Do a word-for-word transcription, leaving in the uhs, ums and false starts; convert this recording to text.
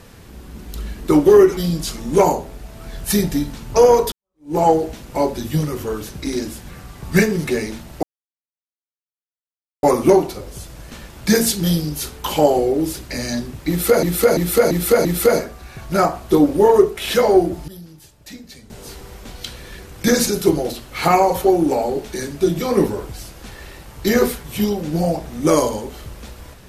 The word means law. See, the ultimate law of the universe is Renge or lotus. This means cause and effect, effect, effect, effect, effect. Now, the word kyo means teachings. This is the most powerful law in the universe. If you want love,